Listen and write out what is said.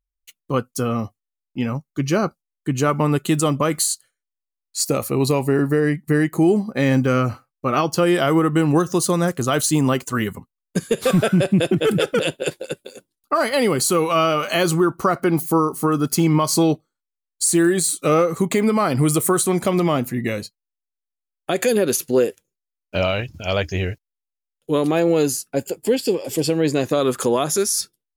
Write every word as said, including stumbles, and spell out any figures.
But, uh, you know, good job. Good job on the kids on bikes stuff. It was all very, very, very cool. And, uh, but I'll tell you, I would have been worthless on that because I've seen like three of them. All right. Anyway, so uh, as we're prepping for, for the Team Muscle series, uh, who came to mind? Who was the first one come to mind for you guys? I kind of had a split. All right. I like to hear it. Well, mine was, I th- first of for some reason, I thought of Colossus.